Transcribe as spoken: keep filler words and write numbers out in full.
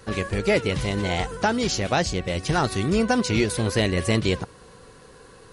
给不改点在内，当面写吧写呗，前两岁人当起有松山来站点的。